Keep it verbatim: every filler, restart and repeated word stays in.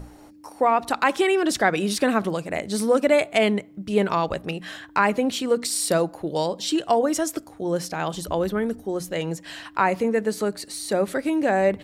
crop top. I can't even describe it. You're just gonna have to look at it. Just look at it and be in awe with me. I think she looks so cool. She always has the coolest style. She's always wearing the coolest things. I think that this looks so freaking good.